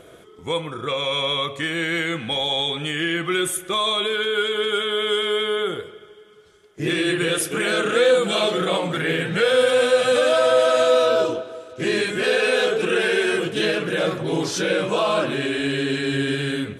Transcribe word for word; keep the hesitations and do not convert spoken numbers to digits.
Во мраке молнии блистали, и беспрерывно гром гремел, и ветры в дебрях бушевали.